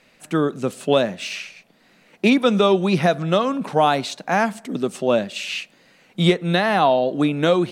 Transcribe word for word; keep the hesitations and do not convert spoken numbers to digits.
after the flesh. Even though we have known Christ after the flesh, yet now we know